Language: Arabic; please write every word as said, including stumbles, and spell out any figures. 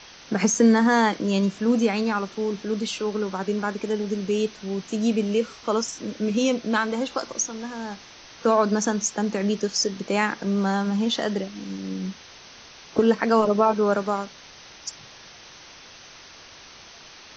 بحس انها يعني في لود يا عيني، على طول في لود الشغل، وبعدين بعد كده لود البيت، وتيجي بالليل خلاص م- هي ما عندهاش وقت اصلا انها تقعد مثلا تستمتع بيه، تفصل بتاع، ما, ما هيش قادرة يعني. كل حاجة ورا بعض ورا بعض.